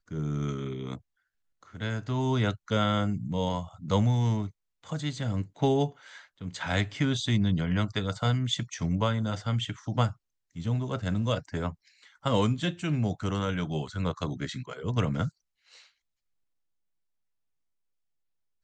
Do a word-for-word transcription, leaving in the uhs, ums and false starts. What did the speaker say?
그 그래도 약간 뭐 너무 터지지 않고 좀 잘 키울 수 있는 연령대가 삼십 중반이나 삼십 후반 이 정도가 되는 것 같아요. 한 언제쯤 뭐 결혼하려고 생각하고 계신 거예요, 그러면?